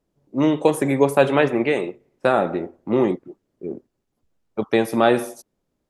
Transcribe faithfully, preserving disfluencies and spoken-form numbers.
Não consegui gostar de mais ninguém, sabe? Muito. Eu, eu penso mais.